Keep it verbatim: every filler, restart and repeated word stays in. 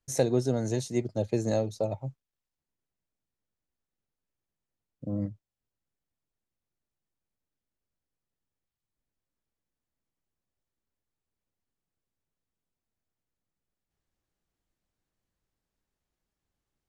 لسه الجزء ما نزلش دي بتنرفزني قوي بصراحة. مم.